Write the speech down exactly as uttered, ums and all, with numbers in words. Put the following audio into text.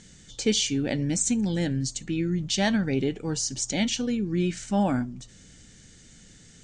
tissue and missing limbs to be regenerated or substantially reformed.